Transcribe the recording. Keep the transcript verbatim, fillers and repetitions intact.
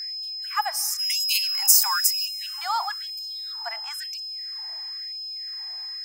We have a new game in store, team. We knew it would be cool, but it isn't.